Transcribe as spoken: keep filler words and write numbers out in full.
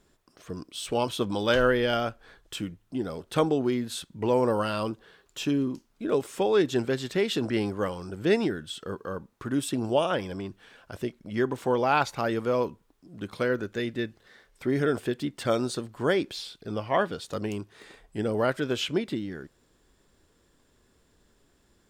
from swamps of malaria to, you know, tumbleweeds blowing around to, you know, foliage and vegetation being grown. The vineyards are, are producing wine. I mean, I think year before last, Hayevel declared that they did three hundred fifty tons of grapes in the harvest. I mean, you know, right after the Shemitah year.